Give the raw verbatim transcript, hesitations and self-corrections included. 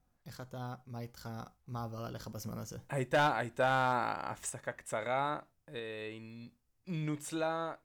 איך אתה, מה איתך, מה עבר עליך בזמן הזה? הייתה, הייתה הפסקה קצרה, היא נוצלה